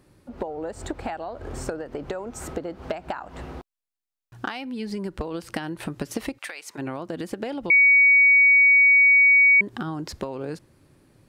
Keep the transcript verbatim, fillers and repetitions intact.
bolus to cattle so that they don't spit it back out. I am using a bolus gun from Pacific Trace Mineral that is available in one ounce bolus.